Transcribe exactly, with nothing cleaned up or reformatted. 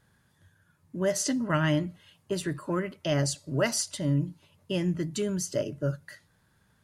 Weston Ryan is recorded as Westoun in the Domesday Book.